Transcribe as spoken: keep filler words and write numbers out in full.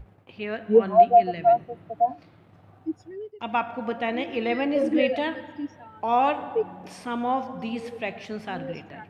here only eleven. अब आपको बताना है eleven is greater or some of these fractions are greater.